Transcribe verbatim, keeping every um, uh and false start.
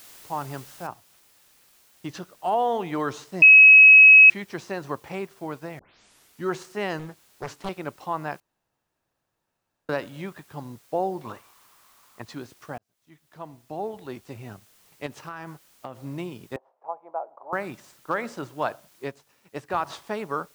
upon himself. He took all your sins. Future sins were paid for there. Your sin was taken upon that so that you could come boldly into his presence. You could come boldly to him in time of need. It's talking about grace. Grace is what? It's, it's God's favor